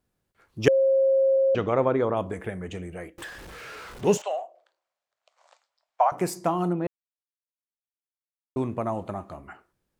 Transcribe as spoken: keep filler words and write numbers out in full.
जय गौरवारी और आप देख रहे हैं मेजरली राइट। दोस्तों, पाकिस्तान में पनाह उतना कम है।